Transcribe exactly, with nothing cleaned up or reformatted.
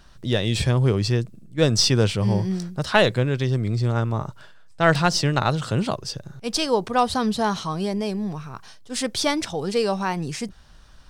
演艺圈会有一些怨气的时候，嗯、那他也跟着这些明星挨骂。但是他其实拿的是很少的钱。哎，这个我不知道算不算行业内幕哈。就是片酬的这个话，你是